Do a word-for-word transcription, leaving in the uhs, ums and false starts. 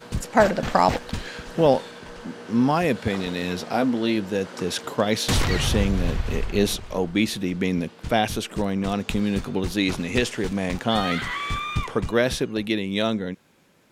It's part of the problem. Well, my opinion is I believe that this crisis we're seeing that is obesity being the fastest growing non-communicable disease in the history of mankind, progressively getting younger.